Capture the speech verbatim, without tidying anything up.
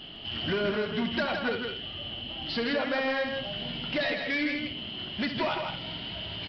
Le redoutable, celui-là même qui a écrit l'histoire.